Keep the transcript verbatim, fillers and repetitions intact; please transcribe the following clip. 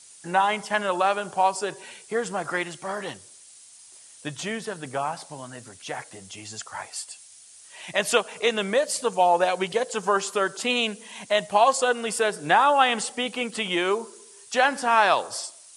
nine, ten, and eleven, Paul said, here's my greatest burden. The Jews have the gospel and they've rejected Jesus Christ. And so in the midst of all that, we get to verse thirteen, and Paul suddenly says, now I am speaking to you, Gentiles.